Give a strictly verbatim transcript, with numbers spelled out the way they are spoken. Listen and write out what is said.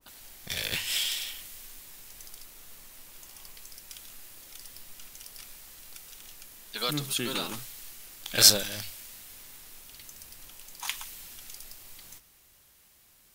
Det er godt, du beskytter dig. Altså, ja.